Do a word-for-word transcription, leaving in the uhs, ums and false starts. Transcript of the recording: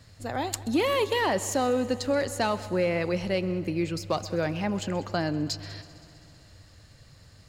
Is that right? Yeah, yeah. So the tour itself, we're, we're hitting the usual spots. We're going Hamilton, Auckland,